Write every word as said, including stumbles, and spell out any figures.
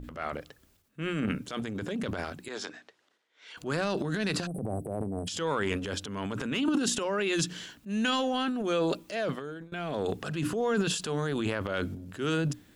about it. Hmm, something to think about, isn't it? Well, we're going to talk about that in our story in just a moment. The name of the story is No One Will Ever Know. But before the story, we have a good